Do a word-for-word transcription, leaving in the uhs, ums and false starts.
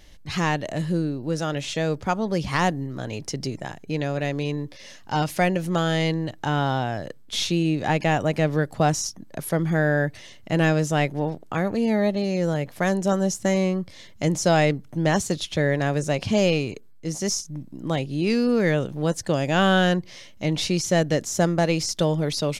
had who was on a show probably had money to do that. You know what I mean? A friend of mine, uh, she, I got like a request from her and I was like, well, aren't we already like friends on this thing? And so I messaged her and I was like, hey, is this like you or what's going on? And she said that somebody stole her social